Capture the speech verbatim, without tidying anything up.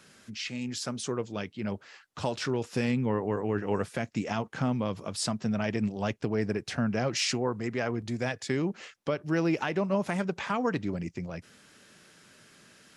change some sort of like, you know, cultural thing or, or, or, or affect the outcome of, of something that I didn't like the way that it turned out. Sure. Maybe I would do that too, but really, I don't know if I have the power to do anything like that.